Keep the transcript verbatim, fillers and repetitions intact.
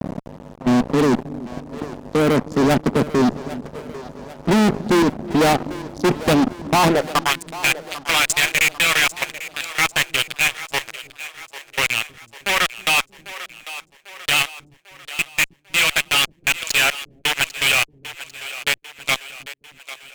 eri, erikseen lähtökohtiin liittyy ja sitten mahdottamaan tällaisia eri teoriasta strategioita voidaan muodostaa ja sitten sijoitetaan tämmöisiä tunnettuja